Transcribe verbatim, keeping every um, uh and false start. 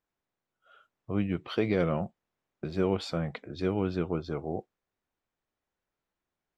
Rue du Pré Galant, zéro cinq, zéro zéro zéro